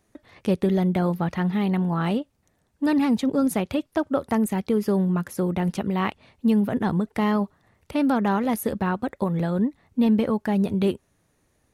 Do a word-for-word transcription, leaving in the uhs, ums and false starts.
kể từ lần đầu vào tháng hai năm ngoái. Ngân hàng Trung ương giải thích tốc độ tăng giá tiêu dùng mặc dù đang chậm lại nhưng vẫn ở mức cao. Thêm vào đó là dự báo bất ổn lớn nên bê o ca nhận định